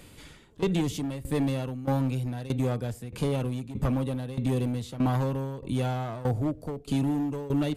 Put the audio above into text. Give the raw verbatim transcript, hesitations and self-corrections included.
Radio Shima F M ya Rumonge na Radio Agaseke ya Ruyigi pamoja na Radio Remesha Mahoro ya huko Kirundo na